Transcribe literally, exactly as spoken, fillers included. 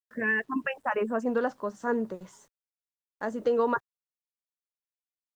Para compensar eso haciendo las cosas antes. Así tengo más.